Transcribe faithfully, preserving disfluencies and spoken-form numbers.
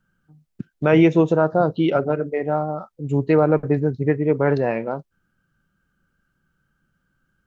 मैं ये सोच रहा था कि अगर मेरा जूते वाला बिजनेस धीरे धीरे बढ़ जाएगा,